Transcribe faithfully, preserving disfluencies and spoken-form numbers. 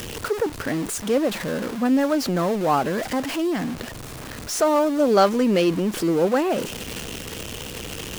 could the prince give it her when there was no water at hand? So the lovely maiden flew away.